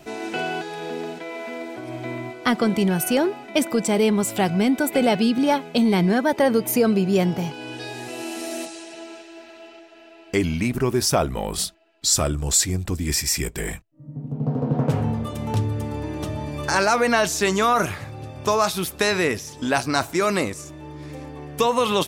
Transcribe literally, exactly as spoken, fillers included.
A continuación, escucharemos fragmentos de la Biblia en la Nueva Traducción Viviente. El libro de Salmos, Salmo ciento diecisiete. Alaben al Señor, todas ustedes, las naciones, todos los